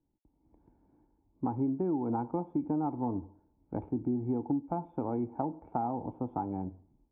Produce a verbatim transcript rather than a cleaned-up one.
Mae hi'n byw yn agos i Gaernarfon, felly bydd hi o gwmpas rhoi help llaw os oes angen.